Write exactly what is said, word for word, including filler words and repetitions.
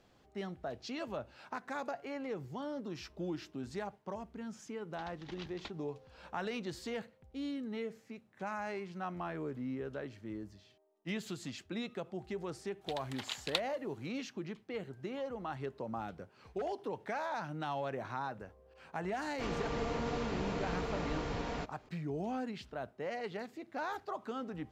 tentativa acaba elevando os custos e a própria ansiedade do investidor, além de ser ineficaz na maioria das vezes. Isso se explica porque você corre o sério risco de perder uma retomada ou trocar na hora errada. Aliás, é como um engarrafamento. A pior estratégia é ficar trocando de